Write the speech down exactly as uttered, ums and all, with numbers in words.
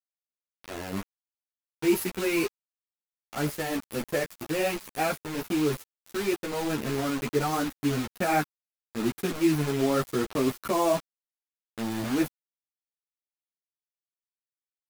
And basically, I sent the text to Diggs, asked him if he was free at the moment and wanted to get on to do an attack, but he couldn't use anymore for a close call. And with